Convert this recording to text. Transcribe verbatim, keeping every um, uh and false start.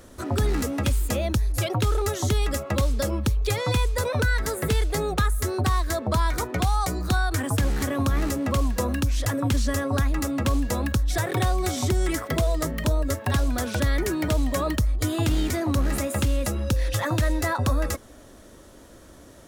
Гүлмін десем, сен тұрмыш жігіт болдың. Келеді нағыз ердің басындағы бағы болғым. Қарасаң қарамаймын бом-бом, жаныңды жаралаймын бом-бом. Жаралы жүрек болып болып қалма жаным бом-бом. Ериді мұздай сезім, жанғанда от.